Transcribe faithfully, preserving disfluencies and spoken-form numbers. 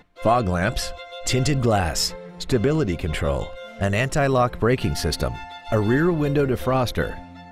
fog lamps, tinted glass, stability control, an anti-lock braking system, a rear window defroster,